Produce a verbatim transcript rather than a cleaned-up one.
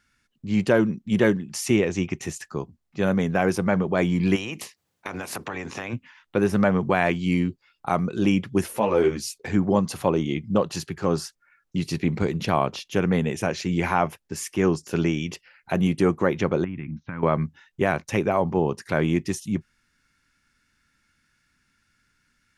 you don't you don't see it as egotistical. Do you know what I mean? There is a moment where you lead, and that's a brilliant thing. But there's a moment where you um, lead with followers who want to follow you, not just because you've just been put in charge. Do you know what I mean? It's actually you have the skills to lead, and you do a great job at leading. So um, yeah, take that on board, Chloe. You just you.